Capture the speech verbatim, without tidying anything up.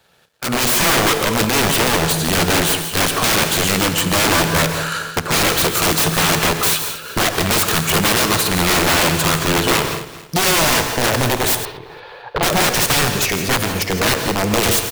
And we're still, on the news, yes, you know, those, those products, as you mentioned earlier, the, the products that food supply books in this country, I mean, that must have been a real line title as well. Yeah, yeah, I mean, it was, well, not just our industry, it's every industry, right? You know,